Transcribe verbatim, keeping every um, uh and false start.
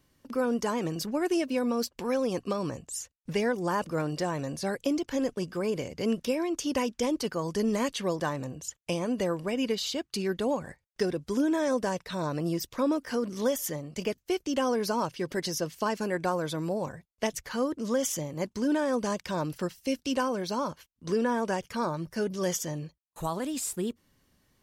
Lab-grown diamonds worthy of your most brilliant moments. Their lab-grown diamonds are independently graded and guaranteed identical to natural diamonds, and they're ready to ship to your door. Go to Blue Nile dot com and use promo code LISTEN to get fifty dollars off your purchase of five hundred dollars or more. That's code LISTEN at Blue Nile dot com for fifty dollars off. Blue Nile dot com, code LISTEN. Quality sleep